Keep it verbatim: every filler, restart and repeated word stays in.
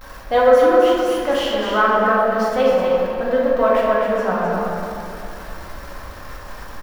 There was much discussion around the governor's state name under the Borchward Bazaar.